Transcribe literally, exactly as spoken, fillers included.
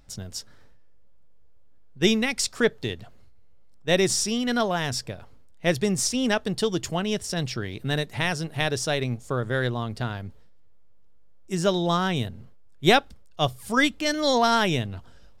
consonants. The next cryptid that is seen in Alaska has been seen up until the twentieth century, and then it hasn't had a sighting for a very long time, is a lion. Yep, a freaking lion.